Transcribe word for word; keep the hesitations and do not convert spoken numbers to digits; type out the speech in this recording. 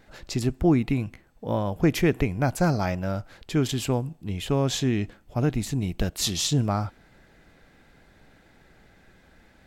其实不一定呃会确定。那再来呢，就是说你说是华特迪士尼的指示吗？